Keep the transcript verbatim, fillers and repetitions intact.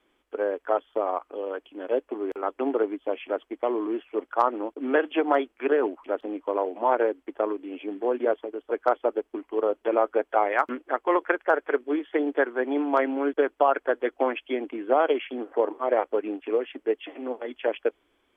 spre Casa Tineretului, la Dâmbrăvița și la Spitalul lui Surcanu, merge mai greu la Nicolau Mare, Spitalul din Jimbolia sau despre Casa de Cultură de la Gătaia. Acolo cred că ar trebui să intervenim mai mult pe partea de conștientizare și informare a părinților și de ce nu aici aștept